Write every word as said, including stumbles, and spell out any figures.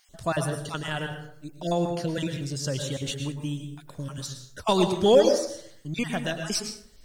players that have come out of the old Collegians Association with the Aquinas College boys, and you have that list.